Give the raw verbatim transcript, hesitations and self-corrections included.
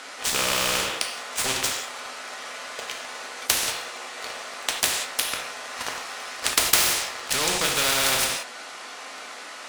To open the